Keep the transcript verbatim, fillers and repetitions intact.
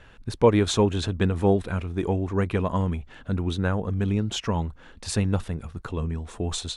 This body of soldiers had been evolved out of the old regular army and was now a million strong, to say nothing of the colonial forces.